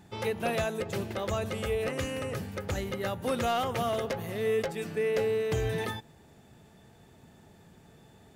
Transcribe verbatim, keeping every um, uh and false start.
के दयाल जोता वालिए मैया बुलावा भेज दे।